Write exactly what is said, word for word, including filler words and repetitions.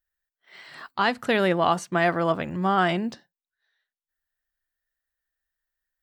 I've clearly lost my ever-loving mind.